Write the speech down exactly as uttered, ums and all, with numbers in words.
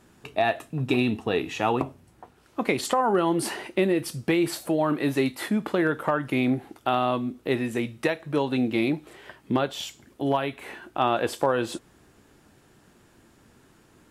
at gameplay, shall we? Okay, Star Realms in its base form is a two-player card game. Um, it is a deck-building game, much like uh, as far as